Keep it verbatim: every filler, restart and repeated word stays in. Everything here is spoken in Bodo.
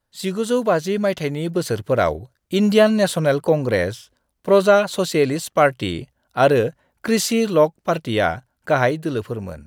जिगुजौ बाजि मायथाइनि बोसोरफोराव इन्डियान नेशनेल कंग्रेस, प्रजा स'शियेलिस्ट पार्टी आरो कृषि ल'क पार्टीआ गाहाय दोलोफोरमोन।